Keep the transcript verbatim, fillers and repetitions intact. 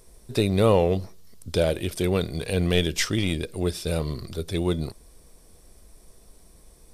They know that if they went and made a treaty with them, that they wouldn't